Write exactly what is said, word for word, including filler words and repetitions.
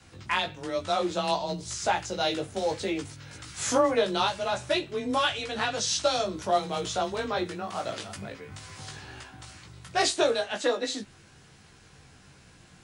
Admiral. Those are on Saturday the fourteenth through the night, but I think we might even have a Stern promo somewhere. Maybe not, I don't know, maybe. Let's do that. I tell you, this is...